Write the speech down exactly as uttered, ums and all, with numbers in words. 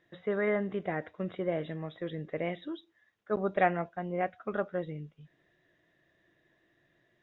la seva identitat coincideix amb els seus interessos, que votaran el candidat que els representi.